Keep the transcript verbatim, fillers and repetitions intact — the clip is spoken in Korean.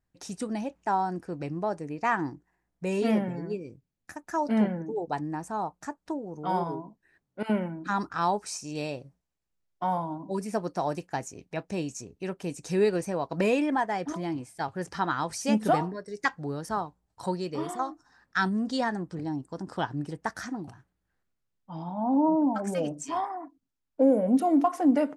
기존에 했던 그 멤버들이랑 음. 매일매일 음. 카카오톡으로 만나서 카톡으로 어. 음. 밤 아홉 시에 어. 어디서부터 어디까지 몇 페이지 이렇게 이제 계획을 세워. 그러니까 매일마다의 분량이 있어. 그래서 밤 아홉 시에 그 진짜? 멤버들이 딱 모여서 거기에 대해서 암기하는 분량이 있거든. 그걸 암기를 딱 하는 거야. 아, 어머. 빡세겠지? 어, 엄청 빡센데?